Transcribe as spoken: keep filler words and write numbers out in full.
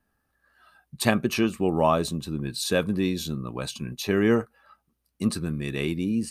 Temperatures will rise into the mid seventies in the western interior, into the mid eighties